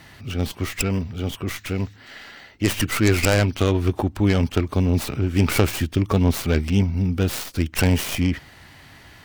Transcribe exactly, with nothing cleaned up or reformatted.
w związku z czym, w związku z czym jeśli przyjeżdżają, to wykupują tylko noc, w większości tylko noclegi, bez tej części